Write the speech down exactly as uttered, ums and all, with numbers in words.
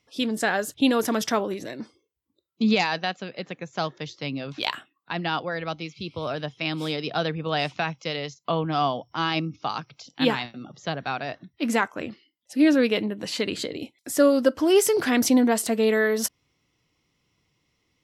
he even says he knows how much trouble he's in. Yeah, that's a, it's like a selfish thing of, yeah, I'm not worried about these people or the family or the other people I affected. Is, oh no, I'm fucked and yeah. I'm upset about it. Exactly. So here's where we get into the shitty shitty. So the police and crime scene investigators